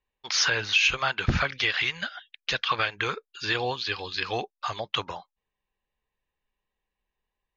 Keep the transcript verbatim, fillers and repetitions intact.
seize chemin de Falguérine, quatre-vingt-deux, zéro zéro zéro à Montauban